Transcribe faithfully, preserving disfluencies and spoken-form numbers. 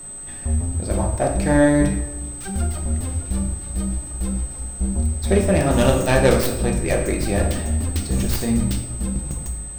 because I want that card. It's pretty funny how none of neither of us have played for the upgrades yet. It's interesting.